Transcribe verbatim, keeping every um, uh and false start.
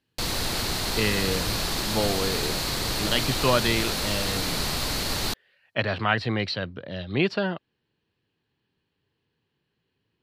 øh, hvor øh, en rigtig stor del af, af deres marketingmix er, er Meta,